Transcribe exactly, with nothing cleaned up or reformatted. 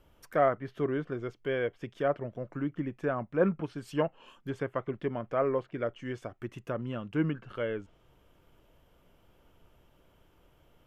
Oscar Pistorius, les experts psychiatres ont conclu qu'il était en pleine possession de ses facultés mentales lorsqu'il a tué sa petite amie en deux mille treize.